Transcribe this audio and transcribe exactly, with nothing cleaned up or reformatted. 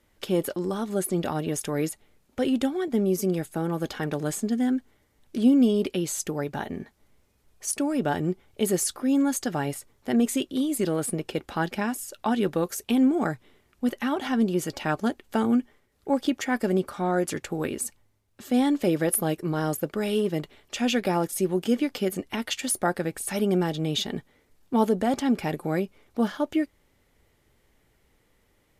Kids love listening to audio stories, but you don't want them using your phone all the time to listen to them. You need a Story Button. Story Button is a screenless device that makes it easy to listen to kid podcasts, audiobooks, and more without having to use a tablet, phone, or keep track of any cards or toys. Fan favorites like Miles the Brave and Treasure Galaxy will give your kids an extra spark of exciting imagination, while the bedtime category will help your